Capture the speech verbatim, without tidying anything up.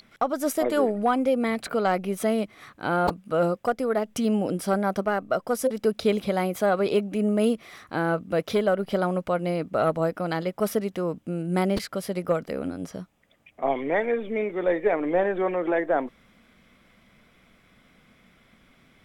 अब जस्तै त्यो वान डे म्याचको लागि चाहिँ कतिवटा टिम हुन्छन् अथवा कसरी त्यो खेल खेलाइन्छ? अब एक दिनमै खेलहरू खेलाउनु पर्ने भएको हुनाले कसरी त्यो म्यानेज कसरी गर्दै हुनुहुन्छ? म्यानेजमेन्टको लागि चाहिँ हाम्रो म्यानेज गर्नुको लागि त हाम्रो